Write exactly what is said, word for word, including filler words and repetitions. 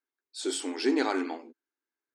Ce sont généralement